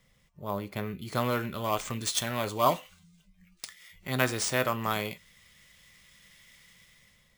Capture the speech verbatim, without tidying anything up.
well, you can you can learn a lot from this channel as well. And as I said on my